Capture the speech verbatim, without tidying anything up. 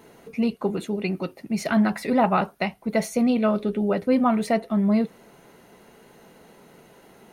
liikuvusuuringut, mis annaks ülevaate, kuidas seni loodud uued võimalused on mõjutanud